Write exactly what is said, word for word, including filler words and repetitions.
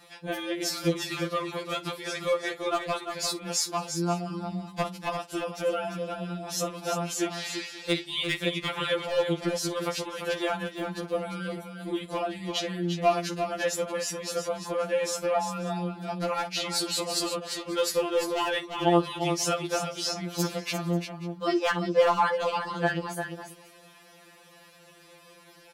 Escondida con contatto fisico che con la panca sulla spalla, salutarsi e i miei felici non le avevo compreso e faccio italiani di contemporanei, cui quali c'è il bacio da destra, poi sinistra, poi ancora destra, abbracci sul sono solo lo stolo da sguare, modi di salutarsi, come facciamo? Vogliamo però andare a guardare